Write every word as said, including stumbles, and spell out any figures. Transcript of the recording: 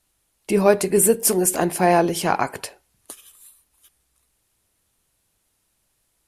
Die heutige Sitzung ist ein feierlicher Akt.